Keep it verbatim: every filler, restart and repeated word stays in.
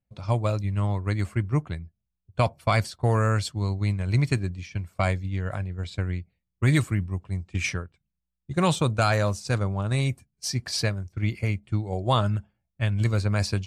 how well you know Radio Free Brooklyn. The top five scorers will win a limited edition five-year anniversary Radio Free Brooklyn t-shirt. You can also dial seven one eight, six seven three, eight two zero one and leave us a message